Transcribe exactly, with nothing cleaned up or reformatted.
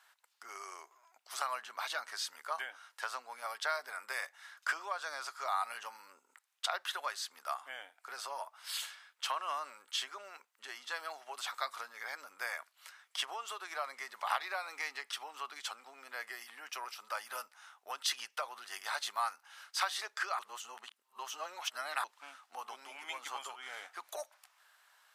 그 구상을 좀 하지 않겠습니까? 네. 대선 공약을 짜야 되는데 그 과정에서 그 안을 좀 짤 필요가 있습니다. 네. 그래서 저는 지금 이제 이재명 후보도 잠깐 그런 얘기를 했는데 기본소득이라는 게 이제 말이라는 게 이제 기본소득이 전 국민에게 일률적으로 준다 이런 원칙이 있다고들 얘기하지만 사실 그 노수노 노수노 뭐 농민 기본소득 꼭